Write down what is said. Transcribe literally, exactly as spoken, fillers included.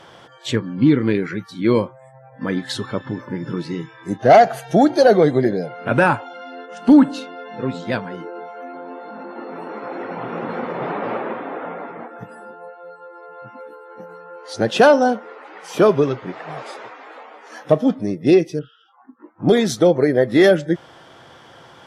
чем мирное житье моих сухопутных друзей. Итак, в путь, дорогой Гулливер. А да, в путь, друзья мои. Сначала все было прекрасно. Попутный ветер, мыс Доброй Надежды,